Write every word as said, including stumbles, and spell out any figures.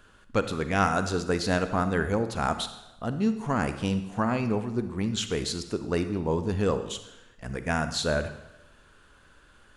But to the gods, as they sat upon their hilltops, a new cry came crying over the green spaces that lay below the hills. And the gods said,